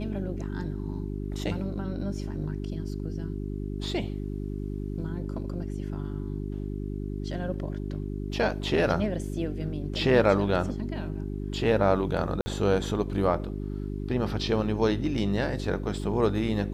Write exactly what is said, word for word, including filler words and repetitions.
Sembra Lugano. Sì. Ma non, ma non si fa in macchina, scusa? Sì. Ma com- com'è che si fa? C'è l'aeroporto? C'è, c'era. Ginevra sì, ovviamente. C'era a Lugano. C'è anche a Lugano. C'era a Lugano, adesso è solo privato. Prima facevano i voli di linea e c'era questo volo di linea